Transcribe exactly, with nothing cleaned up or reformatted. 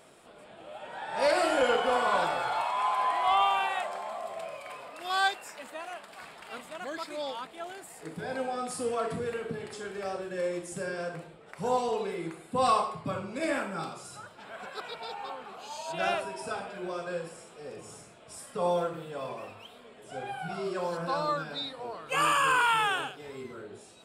There you go. Virtual Oculus? If anyone saw our Twitter picture the other day, it said, "Holy fuck bananas!" And that's exactly what this is. Star V R. It's a V R helmet. Star V R. Yeah! Gamers.